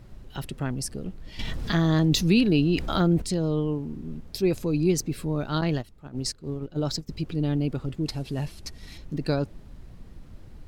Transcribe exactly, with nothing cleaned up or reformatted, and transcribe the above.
after primary school. And really, until three or four years before I left primary school, a lot of the people in our neighbourhood would have left. The girl